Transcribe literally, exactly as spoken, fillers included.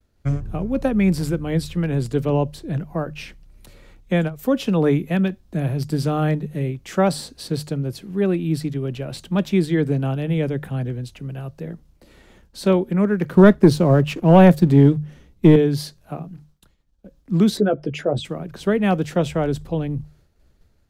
Uh, what that means is that my instrument has developed an arch. And uh, fortunately, Emmett uh, has designed a truss system that's really easy to adjust, much easier than on any other kind of instrument out there. So in order to correct this arch, all I have to do is um, loosen up the truss rod, because right now the truss rod is pulling